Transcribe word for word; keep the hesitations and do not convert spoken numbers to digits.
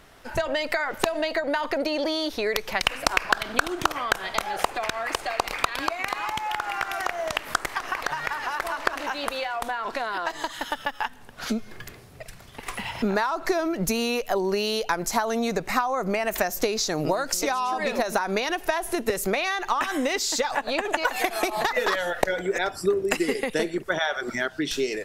Filmmaker, filmmaker Malcolm D. Lee here to catch us up on a new drama and the star-studded cast. Yes! Welcome to D B L, Malcolm. Malcolm D. Lee, I'm telling you, the power of manifestation works, y'all, because I manifested this man on this show. You did. You did, Erica. You absolutely did. Thank you for having me. I appreciate it.